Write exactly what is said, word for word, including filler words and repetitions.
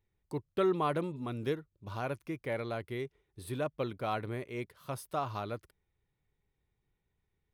Kattil modem مندر بھارت کے کیرالہ کے ضلع پلکاڈ میں ایک خستہ حالت